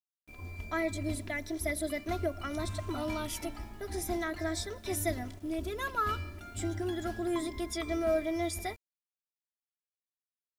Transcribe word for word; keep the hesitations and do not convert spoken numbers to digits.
Ayrıca gözlükten kimseye söz etmek yok. Anlaştık mı? Anlaştık. Yoksa senin arkadaşlığımı keserim. Neden ama? Çünkü müdür okulu yüzük getirdiğimi öğrenirse